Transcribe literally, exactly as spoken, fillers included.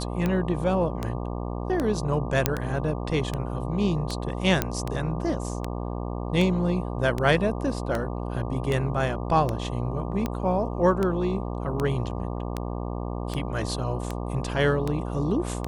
its inner development, there is no better adaptation of means to ends than this, namely, that right at the start I begin by abolishing what we call orderly arrangement, keep myself entirely aloof